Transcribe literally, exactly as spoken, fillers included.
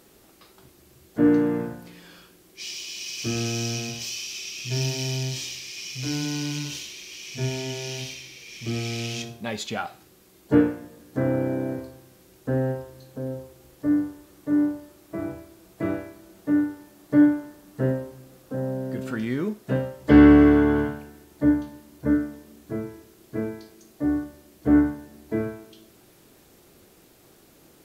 Nice job. Good for you.